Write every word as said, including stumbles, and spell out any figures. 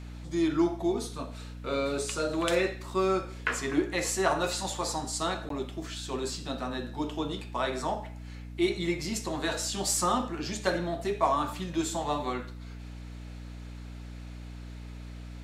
des low cost, euh, ça doit être, c'est le S R neuf cent soixante-cinq, on le trouve sur le site internet Gotronic par exemple, et il existe en version simple, juste alimenté par un fil de cent vingt volts.